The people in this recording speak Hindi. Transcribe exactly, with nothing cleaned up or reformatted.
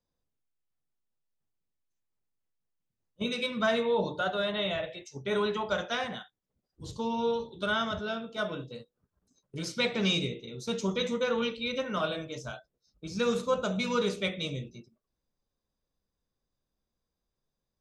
नहीं लेकिन भाई वो होता तो है ना यार कि छोटे रोल जो करता है ना उसको उतना मतलब क्या बोलते हैं, रिस्पेक्ट नहीं देते। उससे छोटे छोटे रोल किए थे नॉलन के साथ, इसलिए उसको तब भी वो रिस्पेक्ट नहीं मिलती थी।